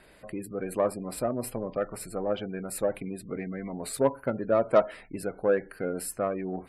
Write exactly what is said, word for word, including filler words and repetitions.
izbore izlazimo samostalno, tako se zalažem da i na svakim izborima imamo svog kandidata iza kojeg staju